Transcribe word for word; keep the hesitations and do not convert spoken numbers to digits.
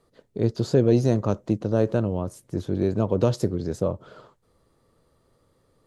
えっと、そういえば以前買っていただいたのは、つって、それでなんか出してくれてさ、